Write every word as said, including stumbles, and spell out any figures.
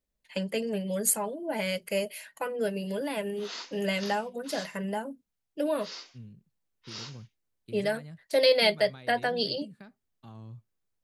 hành tinh mình muốn sống và cái con người mình muốn làm làm đâu, muốn trở thành đâu, đúng không? Ừ, thì đúng rồi. Thì Thì đó, ra nhá, cho nên là nhưng mà ta mày ta, ta nghĩ nghĩ đến cách khác. Ờ